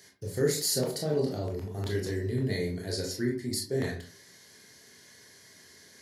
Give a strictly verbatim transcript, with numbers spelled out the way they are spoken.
The first self-titled album under their new name as a three-piece band.